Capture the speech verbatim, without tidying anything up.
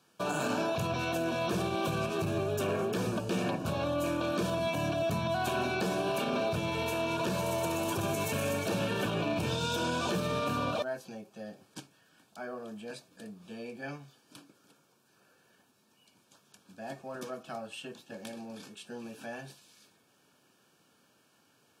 Rat snake that I ordered just a day ago. Backwater Reptiles ships their animals extremely fast.